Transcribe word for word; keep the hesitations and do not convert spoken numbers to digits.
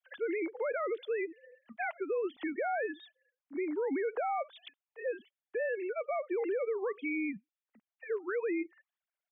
I mean, quite honestly, after those two guys, I mean, Romeo Doubs has been about the only other rookie to really